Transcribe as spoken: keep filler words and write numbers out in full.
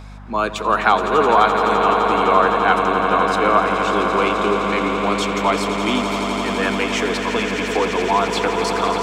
much or how little I clean up the yard after the dogs go. I usually wait, do it maybe once or twice a week, and then make sure it's clean before the lawn service comes.